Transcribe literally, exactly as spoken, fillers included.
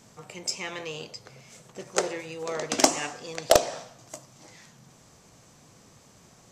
contaminate the glitter you already have in here.